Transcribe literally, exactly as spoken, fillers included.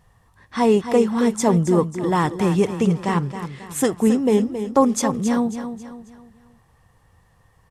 Hay cây hoa trồng được là thể hiện tình cảm, sự quý mến, tôn trọng nhau.